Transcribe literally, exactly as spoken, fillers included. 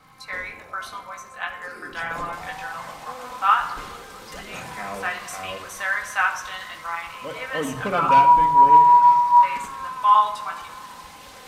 Terry, the personal voices editor for Dialogue, a Journal of Local Thought. Today we're excited to speak with Sarah Safston and Ryan A. Davis. Oh, you put on that thing, really? In the fall twenty